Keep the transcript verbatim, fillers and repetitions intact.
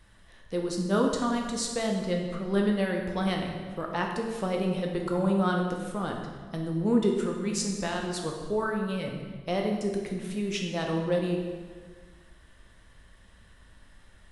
There was no time to spend in preliminary planning, for active fighting had been going on at the front, and the wounded from recent battles were pouring in, adding to the confusion that already